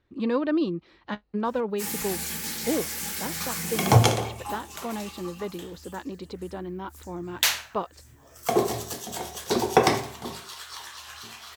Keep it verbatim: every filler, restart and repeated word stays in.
You know what I mean? Another way to go, oh, that's that same message, but that's gone out in the video, so that needed to be done in that format. But